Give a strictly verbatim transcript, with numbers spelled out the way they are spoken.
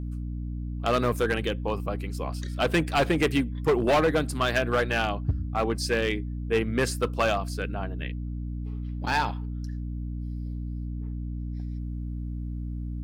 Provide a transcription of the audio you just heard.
I don't know if they're going to get both Vikings losses. I think I think if you put water gun to my head right now, I would say they missed the playoffs at nine and eight. Wow.